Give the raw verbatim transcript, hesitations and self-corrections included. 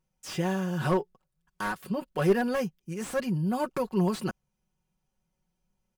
छ्या हौ, आफ्नो पहिरनलाई यसरी नटोक्नुहोस् न।